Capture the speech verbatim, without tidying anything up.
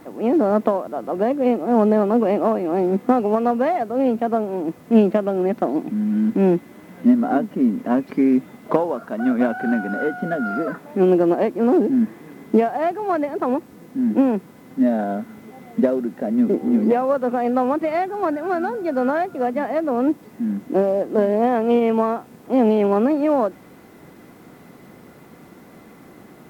Những đồ to đó đó bé cái con này nó cái ôi nó cũng nó bé tôi nhìn cho từng nhìn cho từng này tổng nhưng mà ở khi ở khi có vật cả nhiều giờ cái này cái này chứ nó gì cái cái này chứ nó giờ ấy có một điểm tổng ừ nhà giàu được cả nhiều nhiều giàu được cả nhiều mà thế có một điểm mà nó chỉ tụi nó chỉ có cho ấy tụi để để nghe mà nghe mà nó nhiều